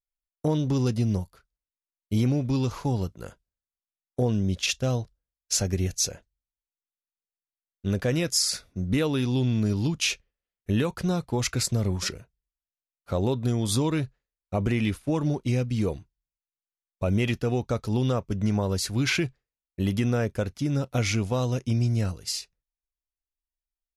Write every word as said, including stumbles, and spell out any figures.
Он был одинок. Ему было холодно. Он мечтал согреться. Наконец, белый лунный луч лег на окошко снаружи. Холодные узоры обрели форму и объем. По мере того, как луна поднималась выше, ледяная картина оживала и менялась.